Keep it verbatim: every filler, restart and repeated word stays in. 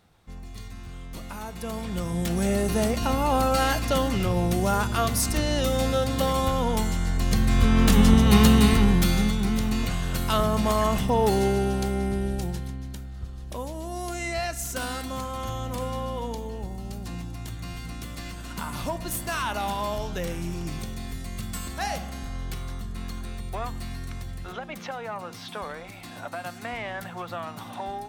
I don't know where they are, I don't know why I'm still alone. Mm-hmm. I'm on hold. Oh yes, I'm on hold. I hope it's not all day. Hey! Well, let me tell y'all a story about a man who was on hold